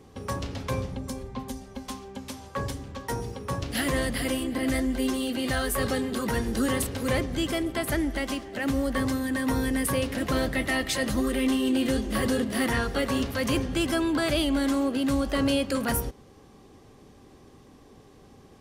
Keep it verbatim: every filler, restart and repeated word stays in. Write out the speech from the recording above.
धरेन्द्र नंदिनी विलास बंधु बंधुरस्फुरद्दिगंत संतति प्रमोदमान मानसे कृपा कटाक्ष धोरणी निरुद्ध दुर्धरापदी क्वचिद्दिगंबरे मनो विनोतमेतु वस्तु